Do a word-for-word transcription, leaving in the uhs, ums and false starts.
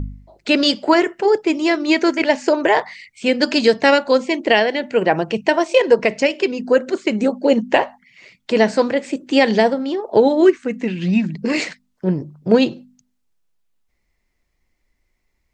que mi cuerpo tenía miedo de la sombra, siendo que yo estaba concentrada en el programa que estaba haciendo, ¿cachai? Que mi cuerpo se dio cuenta que la sombra existía al lado mío. ¡Uy, fue terrible! Un- muy,